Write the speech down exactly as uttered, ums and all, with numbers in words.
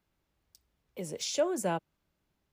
is it shows up